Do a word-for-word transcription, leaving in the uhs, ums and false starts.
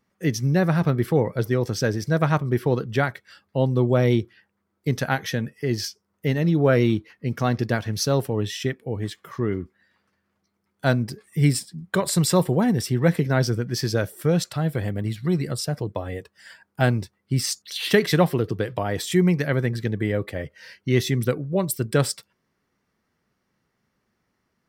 it's never happened before, as the author says. It's never happened before that Jack, on the way into action, is in any way inclined to doubt himself or his ship or his crew. And he's got some self-awareness. He recognizes that this is a first time for him, and he's really unsettled by it. And he shakes it off a little bit by assuming that everything's going to be okay. He assumes that once the dust